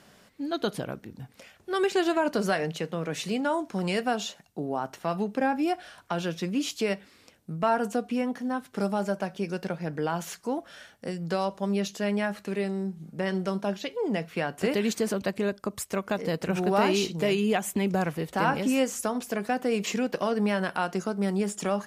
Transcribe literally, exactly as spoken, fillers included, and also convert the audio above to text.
No to co robimy? No myślę, że warto zająć się tą rośliną, ponieważ łatwa w uprawie, a rzeczywiście bardzo piękna, wprowadza takiego trochę blasku do pomieszczenia, w którym będą także inne kwiaty. Te liście są takie lekko pstrokate, troszkę tej, tej jasnej barwy w tak tym jest. Tak jest, są pstrokate i wśród odmian, a tych odmian jest trochę,